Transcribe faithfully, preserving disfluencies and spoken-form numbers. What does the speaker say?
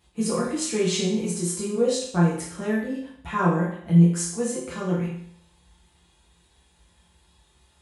His orchestration is distinguished by its clarity, power, and exquisite coloring.